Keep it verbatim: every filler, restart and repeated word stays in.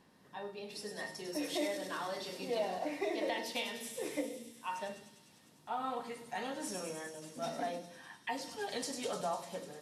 I would be interested in that too, so share the knowledge if you yeah. do get that chance. Awesome. Oh, okay. I know this is really random, but like, I just want to interview Adolf Hitler.